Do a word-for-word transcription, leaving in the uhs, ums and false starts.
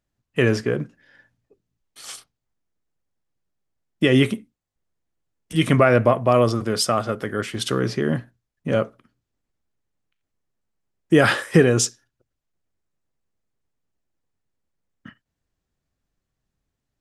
It is good. Yeah, you can you can buy the bo bottles of their sauce at the grocery stores here. Yep. Yeah, it is.